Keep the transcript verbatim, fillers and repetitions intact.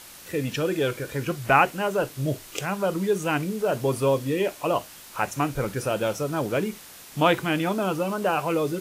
خدیجا رو گرفت. خدیجا بد نزد، محکم و روی زمین زد با زاویه، حالا حتما پنالتی صد درصد نبود، ولی مایک منیان به نظر من در حال حاضر